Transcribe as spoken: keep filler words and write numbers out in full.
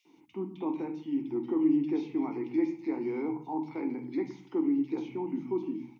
Toute tentative de communication avec l'extérieur entraîne l'excommunication du fautif.